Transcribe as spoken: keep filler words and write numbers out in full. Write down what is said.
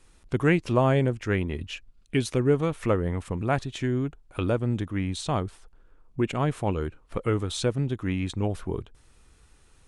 The great line of drainage is the river flowing from latitude eleven degrees south, which I followed for over seven degrees northward.